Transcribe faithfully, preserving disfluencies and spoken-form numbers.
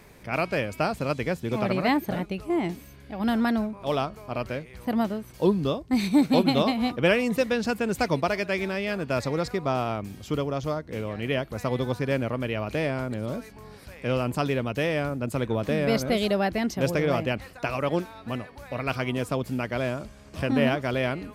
Karate, ez da? Zergatik ez? Hori da, zergatik ez. Egunon, Manu. Hola, Arrate. Zer moduz? Ondo, ondo. Berari nintzen pensatzen ez da, konparaketa egin nahian, eta segurazki, ba, zure gurasoak, edo nireak, ezagutuko ziren erromeria batean, edo ez? Edo dantzaldiren batean, dantzaleku batean. Beste giro batean, seguro. Beste giro batean. Eta gaur egun, bueno, horrela jakina ezagutzen da kalea, jendea kalean,